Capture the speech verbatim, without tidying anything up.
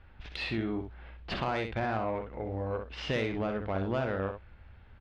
to type out or say letter by letter